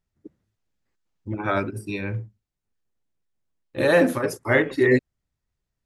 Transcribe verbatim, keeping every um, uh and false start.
Amarrado, assim, é. É, faz parte, é.